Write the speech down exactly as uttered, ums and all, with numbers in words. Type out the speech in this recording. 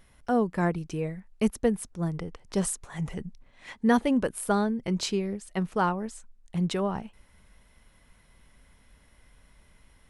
Oh, Guardy dear, it's been splendid, just splendid. Nothing but sun and cheers and flowers and joy.